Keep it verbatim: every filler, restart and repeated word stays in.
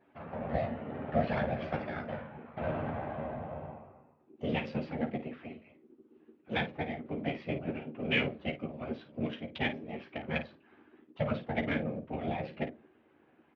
Ε, όχι άλλα στα αυτιά. Γεια σας αγαπητοί φίλοι. Δεύτερη εκπομπή σήμερα του νέου κύκλου μας, μουσικές διασκευές, και μας περιμένουν πολλές και